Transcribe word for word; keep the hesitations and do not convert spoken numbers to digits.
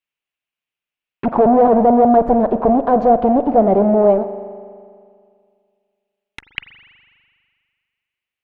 Ikũmi waruithania maita na ikũmi anja yake nĩ igana rĩmwe.